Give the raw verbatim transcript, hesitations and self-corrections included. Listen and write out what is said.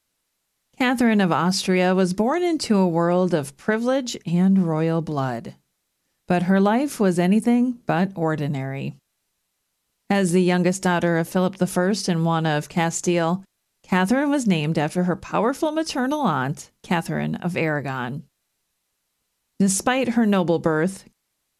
Catherine of Austria was born into a world of privilege and royal blood, but her life was anything but ordinary. As the youngest daughter of Philip the First and Juana of Castile, Catherine was named after her powerful maternal aunt, Catherine of Aragon. Despite her noble birth,